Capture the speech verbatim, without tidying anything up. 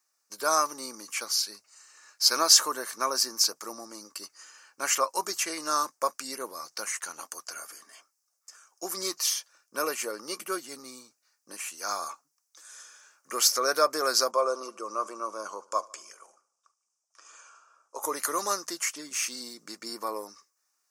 Dávnými časy se na schodech na lezince pro maminky našla obyčejná papírová taška na potraviny. Uvnitř neležel nikdo jiný než já. Dost ledabyle zabalený do novinového papíru. O kolik romantičtější by bývalo,